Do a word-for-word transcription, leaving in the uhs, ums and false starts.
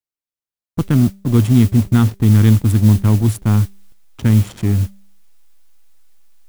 Potem o godzinie piętnastej na rynku Zygmunta Augusta część